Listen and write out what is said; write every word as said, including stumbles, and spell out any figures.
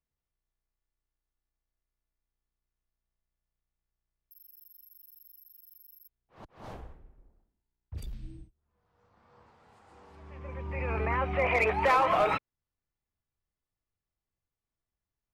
Heading south on